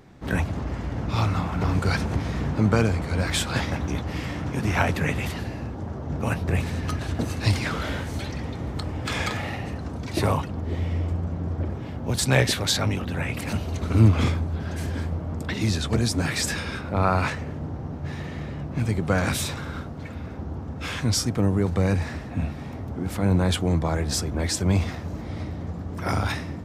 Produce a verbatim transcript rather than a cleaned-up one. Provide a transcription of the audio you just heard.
Drink. Oh, no, no, I'm good. I'm better than good, actually. You're, you're dehydrated. Go on, drink. Thank you. So, what's next for Samuel Drake, huh? Mm. Jesus, what is next? Uh, I'm gonna take a bath. I'm gonna sleep on a real bed. Mm. Maybe find a nice warm body to sleep next to me. Uh,